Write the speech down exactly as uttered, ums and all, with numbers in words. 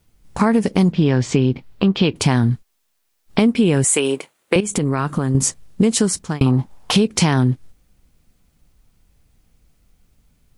Part of N P O Seed, in Cape Town. N P O Seed, based in Rocklands, Mitchell's Plain, Cape Town.